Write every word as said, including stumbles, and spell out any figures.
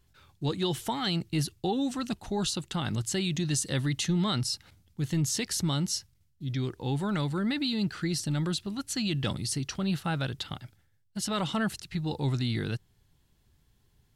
What you'll find is over the course of time, let's say you do this every two months, within six months, you do it over and over, and maybe you increase the numbers, but let's say you don't. You say twenty-five at a time. That's about one hundred fifty people over the year.